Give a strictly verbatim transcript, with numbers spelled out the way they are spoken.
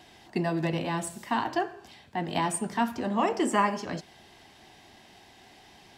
Genau wie bei der ersten Karte, beim ersten Krafttier. Und heute sage ich euch,